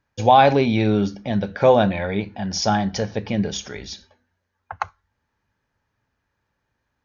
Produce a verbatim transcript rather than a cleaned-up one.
It is widely used in the culinary and scientific industries.